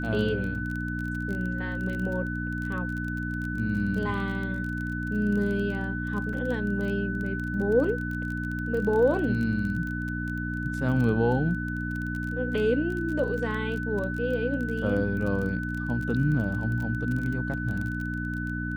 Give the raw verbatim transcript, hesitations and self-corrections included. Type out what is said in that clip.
ừ. Đi là mười một học, ừ. là mười uh, học nữa là mười, mười bốn mười bốn. Ừ. Sao mười bốn? Nó đếm độ dài của cái ấy còn gì. Ừ rồi, không tính là không không tính cái dấu cách hả?